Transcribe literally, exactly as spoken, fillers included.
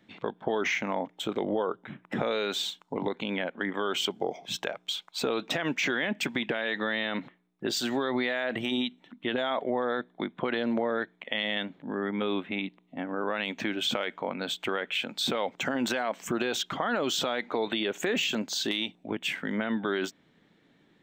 proportional to the work because we're looking at reversible steps. So the temperature entropy diagram, this is where we add heat, get out work, we put in work, and we remove heat, and we're running through the cycle in this direction. So turns out for this Carnot cycle, the efficiency, which remember is